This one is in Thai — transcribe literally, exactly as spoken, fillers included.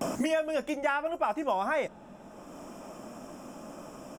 เมียมึงกินยาบ้างหรือเปล่าที่หมอให้